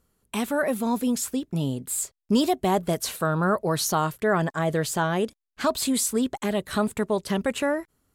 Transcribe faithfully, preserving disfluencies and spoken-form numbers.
Ever-evolving sleep needs. Need a bed that's firmer or softer on either side? Helps you sleep at a comfortable temperature?